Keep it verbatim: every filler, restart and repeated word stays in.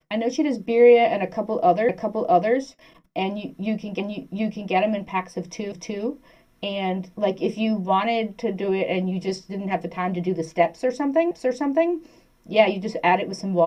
I know she does Birria and a couple other, a couple others, and you you can get you you can get them in packs of two, two. And like if you wanted to do it and you just didn't have the time to do the steps or something or something, yeah, you just add it with some